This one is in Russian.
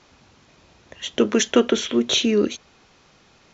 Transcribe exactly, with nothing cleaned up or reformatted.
чтобы что то случилось